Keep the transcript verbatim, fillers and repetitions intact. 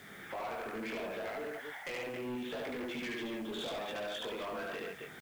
five provincial exams, and the secondary teachers need to decide test goes on that day.